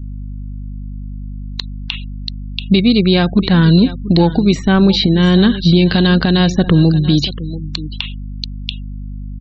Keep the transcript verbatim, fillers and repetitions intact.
bibiri byakutaano bw'okubisaamu kinaana byenkanankana asatu mu bbiri.